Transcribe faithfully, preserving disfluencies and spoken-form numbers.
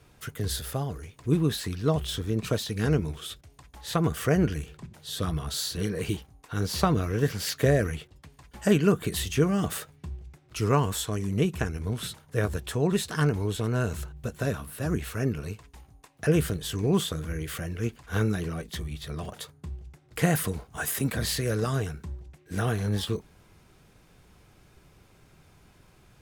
African safari, we will see lots of interesting animals. Some are friendly, some are silly, and some are a little scary. Hey look, it's a giraffe. Giraffes are unique animals. They are the tallest animals on Earth, but they are very friendly. Elephants are also very friendly, and they like to eat a lot. Careful, I think I see a lion. Lions look